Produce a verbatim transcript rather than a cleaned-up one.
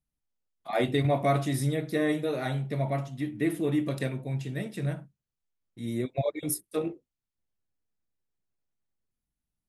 Aí tem uma partezinha que é ainda, aí tem uma parte de, de Floripa que é no continente, né? E eu moro em São.